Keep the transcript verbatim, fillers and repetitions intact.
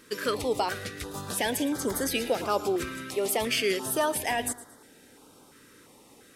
客户吧。详情请咨询广告部，邮箱是 sales at